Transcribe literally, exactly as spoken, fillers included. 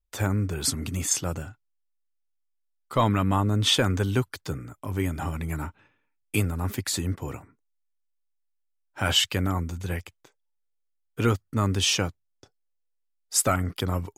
tänder som gnisslade. Kameramannen kände lukten av enhörningarna innan han fick syn på dem. Härsken andedräkt, ruttnande kött, stanken av